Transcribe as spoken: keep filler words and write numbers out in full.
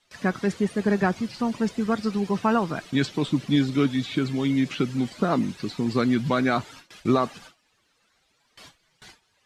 Kwestie segregacji to są kwestie bardzo długofalowe. Nie sposób nie zgodzić się z moimi przedmówcami. To są zaniedbania lat